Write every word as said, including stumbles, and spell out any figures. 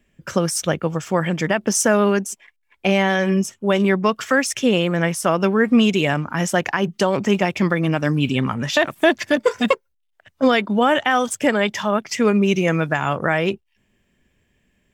close to like over four hundred episodes. And when your book first came and I saw the word medium, I was like, I don't think I can bring another medium on the show. I'm like, what else can I talk to a medium about, right?